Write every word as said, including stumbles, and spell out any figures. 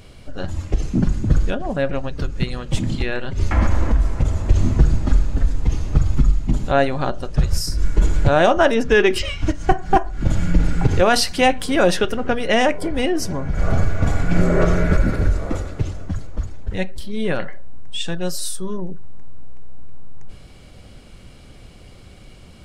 Eu não lembro muito bem onde que era. Ai, o rato atrás. Ah, é o nariz dele aqui. Eu acho que é aqui, eu acho que eu tô no caminho. É aqui mesmo. É aqui, ó. Chaga Sul.